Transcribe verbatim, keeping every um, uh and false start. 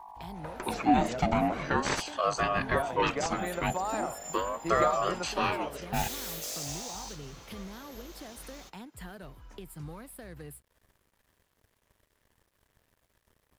Let's move to the next. Using the airplanes and freight. He got me in the fire. From New Albany, Canal, Winchester, and Tuttle. It's more service.